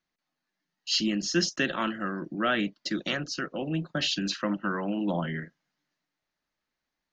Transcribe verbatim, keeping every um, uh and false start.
She insisted on her right to answer only questions from her own lawyer.